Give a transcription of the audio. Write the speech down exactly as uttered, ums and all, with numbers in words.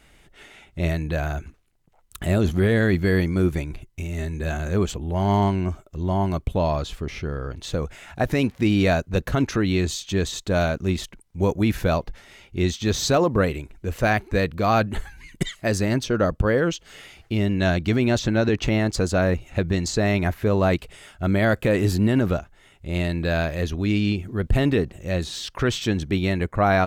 And uh, it was very, very moving. And uh, there was a long, long applause for sure. And so I think the uh, the country is just, uh, at least what we felt, is just celebrating the fact that God has answered our prayers in uh, giving us another chance. As I have been saying, I feel like America is Nineveh. And uh, as we repented, as Christians began to cry out